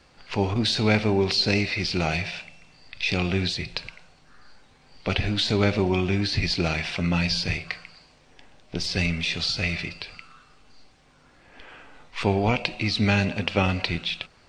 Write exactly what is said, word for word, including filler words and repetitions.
For whosoever will save his life shall lose it, but whosoever will lose his life for my sake, the same shall save it. For what is man advantaged